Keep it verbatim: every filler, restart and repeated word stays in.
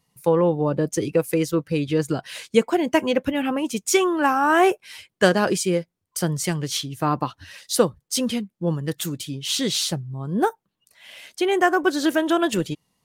follow 我的这一个 Facebook pages 了，也快点带你的朋友他们一起进来，得到一些真相的启发吧。 So 今天我们的主题是什么呢？今天达到不只是分钟的主题